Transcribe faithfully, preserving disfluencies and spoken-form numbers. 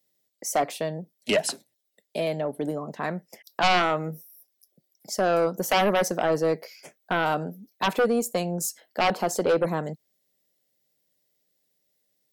section. Yes. In a really long time. Um, so the sacrifice of Isaac. Um, after these things, God tested Abraham and